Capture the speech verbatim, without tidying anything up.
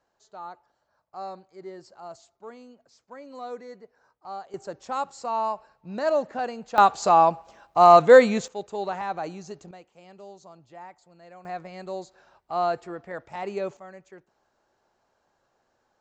stock. Um, it is uh, spring spring loaded. Uh, it's a chop saw, metal cutting chop saw. Uh, very useful tool to have. I use it to make handles on jacks when they don't have handles, uh, to repair patio furniture.